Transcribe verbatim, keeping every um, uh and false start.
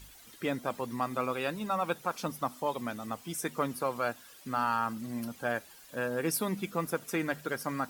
wpięta pod Mandalorianina, nawet patrząc na formę, na napisy końcowe, na te rysunki koncepcyjne, które są na